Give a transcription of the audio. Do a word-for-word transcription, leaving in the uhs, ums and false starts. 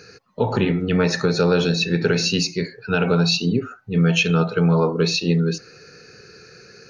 Окрім німецької залежності від російських енергоносіїв, Німеччина отримала в Росії інвестиції